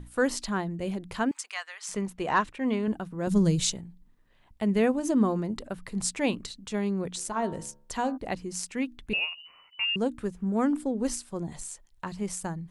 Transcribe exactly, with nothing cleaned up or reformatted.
first time they had come together since the afternoon of revelation, and there was a moment of constraint during which Silas tugged at his streaked beard, looked with mournful wistfulness at his son.